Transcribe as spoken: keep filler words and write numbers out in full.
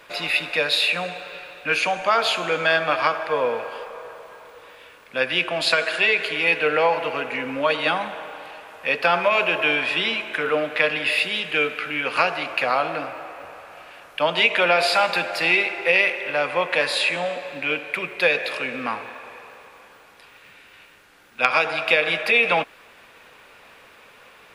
La sanctification ne sont pas sous le même rapport. La vie consacrée, qui est de l'ordre du moyen, est un mode de vie que l'on qualifie de plus radical, tandis que la sainteté est la vocation de tout être humain. La radicalité dont